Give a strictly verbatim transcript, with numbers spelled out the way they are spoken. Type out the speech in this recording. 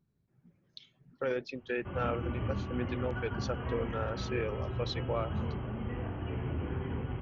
Roeddet ti'n dweud na fyddwn ni falle mynd i nofio dydd Sadwrn a Sul achos y gwallt.